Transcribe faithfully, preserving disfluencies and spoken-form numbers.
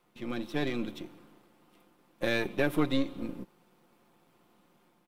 humanitarian duty. Uh, therefore, the